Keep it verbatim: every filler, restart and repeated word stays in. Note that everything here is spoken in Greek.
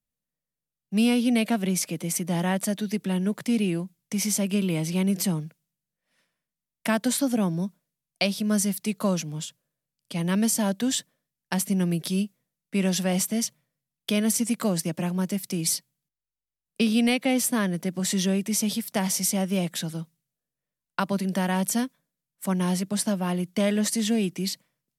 Μία γυναίκα βρίσκεται στην ταράτσα του διπλανού κτηρίου της εισαγγελίας Γιαννιτσών. Κάτω στο δρόμο έχει μαζευτεί κόσμος και ανάμεσά τους αστυνομικοί, πυροσβέστες και ένας ειδικός διαπραγματευτής. Η γυναίκα αισθάνεται πως η ζωή της έχει φτάσει σε αδιέξοδο. Από την ταράτσα φωνάζει πως θα βάλει τέλος στη ζωή της